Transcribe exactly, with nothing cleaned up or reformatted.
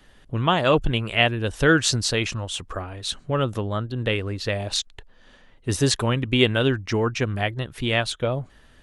When my opening added a third sensational surprise, one of the London dailies asked, "Is this going to be another Georgia Magnet fiasco?"